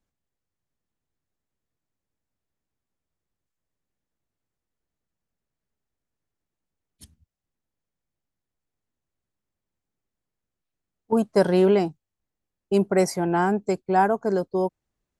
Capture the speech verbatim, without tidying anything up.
Uy, terrible, impresionante, claro que lo tuvo.